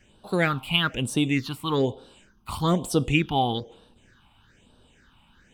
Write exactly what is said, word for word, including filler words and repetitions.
walk around camp and see these just little clumps of people